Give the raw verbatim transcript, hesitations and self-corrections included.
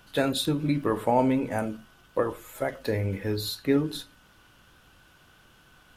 extensively performing and perfecting his skills.